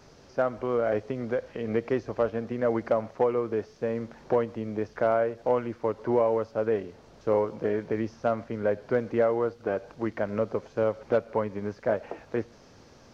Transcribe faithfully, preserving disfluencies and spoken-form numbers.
example, I think that in the case of Argentina, we can follow the same point in the sky only for two hours a day. So there, there is something like twenty hours that we cannot observe that point in the sky. It's